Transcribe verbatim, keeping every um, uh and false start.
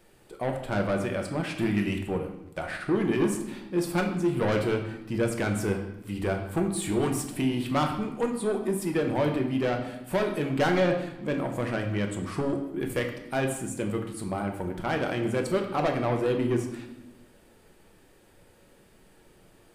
auch teilweise erstmal stillgelegt wurde. Das Schöne ist, es fanden sich Leute, die das Ganze wieder funktionsfähig machten, und so ist sie denn heute wieder voll im Gange, wenn auch wahrscheinlich mehr zum Show-Effekt, als es dann wirklich zum Mahlen von Getreide eingesetzt wird, aber genau selbiges